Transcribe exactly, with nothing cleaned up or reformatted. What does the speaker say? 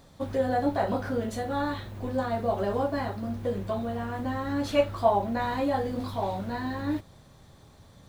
กูเตือนแล้วตั้งแต่เมื่อคืนใช่ป่ะกูไลน์บอกแล้วว่าแบบมึงตื่นตรงเวลานะเช็คของนะอย่าลืมของนะ